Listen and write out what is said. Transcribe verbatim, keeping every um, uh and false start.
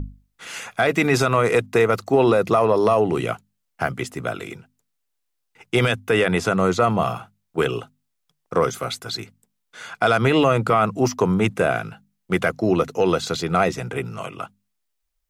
Äitini sanoi, etteivät kuolleet laula lauluja, hän pisti väliin. Imettäjäni sanoi samaa, Will, Royce vastasi. Älä milloinkaan usko mitään, mitä kuulet ollessasi naisen rinnoilla.